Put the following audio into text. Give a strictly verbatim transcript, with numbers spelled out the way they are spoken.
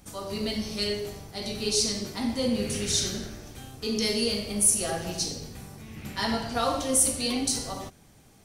for women health, education and their nutrition in Delhi and N C R region. I am a proud recipient of